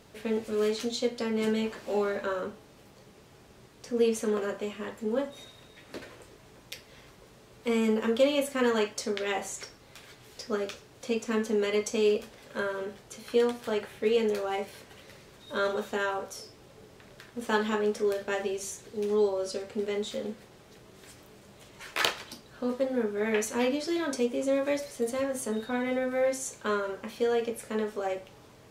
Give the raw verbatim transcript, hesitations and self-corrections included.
different relationship dynamic, or um, to leave someone that they had been with. And I'm getting it's kind of like to rest, to like take time to meditate, um, to feel like free in their life um, without without having to live by these rules or convention. Hope in reverse. I usually don't take these in reverse, but since I have a Sun card in reverse, um, I feel like it's kind of like